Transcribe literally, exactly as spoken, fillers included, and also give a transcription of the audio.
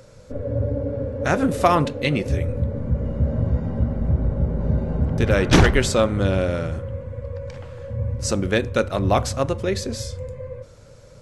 I haven't found anything. Did I trigger some uh, some event that unlocks other places?